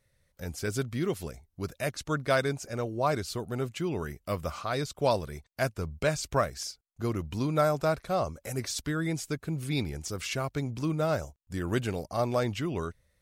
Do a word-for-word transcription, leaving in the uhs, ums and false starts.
and says it beautifully with expert guidance and a wide assortment of jewelry of the highest quality at the best price. Go to Blue Nile dot com and experience the convenience of shopping Blue Nile, the original online jeweler.